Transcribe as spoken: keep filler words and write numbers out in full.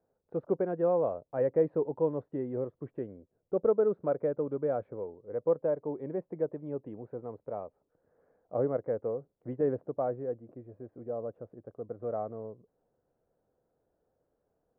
Co skupina dělala a jaké jsou okolnosti jejího rozpuštění? To proberu s Markétou Dobijášovou, reportérkou investigativního týmu Seznam Zpráv. Ahoj Markéto, vítej ve Stopáži a díky, že jsi udělala čas i takhle brzo ráno.